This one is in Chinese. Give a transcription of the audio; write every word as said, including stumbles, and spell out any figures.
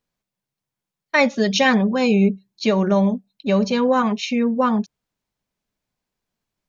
太子站位于九龙油尖旺区旺仔。